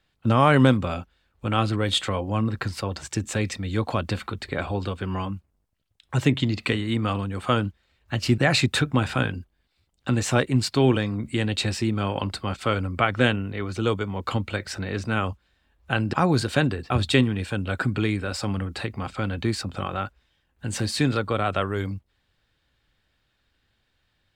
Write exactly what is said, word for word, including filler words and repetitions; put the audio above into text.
And I remember when I was a registrar, one of the consultants did say to me, you're quite difficult to get a hold of, Imran. I think you need to get your email on your phone. And she, they actually took my phone and they started installing the N H S email onto my phone. And back then it was a little bit more complex than it is now. And I was offended. I was genuinely offended. I couldn't believe that someone would take my phone and do something like that. And so as soon as I got out of that room,